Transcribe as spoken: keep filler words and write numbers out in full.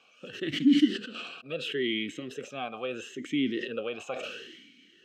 Ministry, Psalm sixty-nine, the way to succeed and the way to succeed.